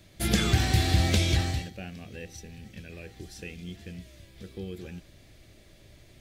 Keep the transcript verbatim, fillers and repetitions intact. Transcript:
In a band like this, in, in a local scene, you can record when